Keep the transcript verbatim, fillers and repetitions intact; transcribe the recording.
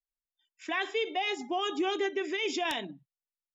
Fluffy Bear's Bald Yoga Division.